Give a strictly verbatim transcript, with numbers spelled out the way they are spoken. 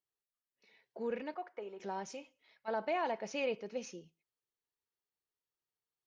Kurna kokteiliklaasi, vala peale gaseeritud vesi.